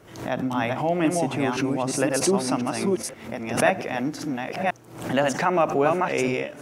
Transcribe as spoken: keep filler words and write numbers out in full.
at my home institution was let's do something in the back end. Let's come up with a